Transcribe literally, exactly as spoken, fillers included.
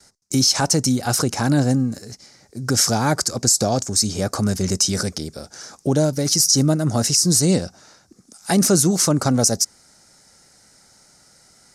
Ich hatte die Afrikanerin gefragt, ob es dort, wo sie herkomme, wilde Tiere gebe oder welches Tier man am häufigsten sehe. Ein Versuch von Konversation.